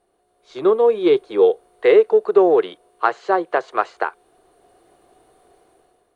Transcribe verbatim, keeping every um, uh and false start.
篠ノ井駅を定刻通り発車いたしました。